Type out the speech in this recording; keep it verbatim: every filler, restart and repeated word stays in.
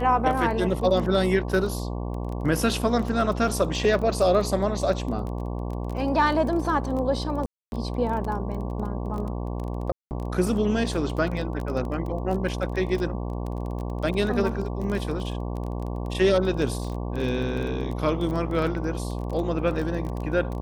Beraber kıyafetlerini falan filan yırtarız. Mesaj falan filan atarsa, bir şey yaparsa, ararsa manarsa açma. Engelledim zaten, ulaşamaz hiçbir yerden benim, ben, bana. Kızı bulmaya çalış ben gelene kadar. Ben bir on on beş dakikaya gelirim. Ben gelene tamam. kadar kızı bulmaya çalış. Şeyi hallederiz. Ee, kargoyu margoyu hallederiz. Olmadı ben evine gider